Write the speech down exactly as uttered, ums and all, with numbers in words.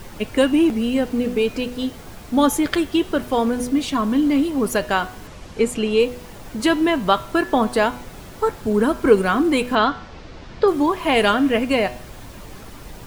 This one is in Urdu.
کبھی بھی اپنے بیٹے کی موسیقی کی پرفارمنس میں شامل نہیں ہو سکا، اس لیے جب میں وقت پر پہنچا اور پورا پروگرام دیکھا تو وہ حیران رہ گیا۔